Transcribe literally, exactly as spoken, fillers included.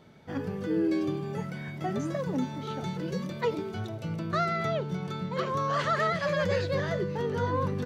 Alas naman po siya. Ay! Ay! Ay! Hello!